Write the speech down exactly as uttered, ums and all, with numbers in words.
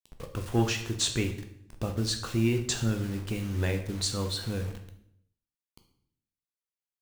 But before she could speak, Bubba's clear tone again made themselves heard.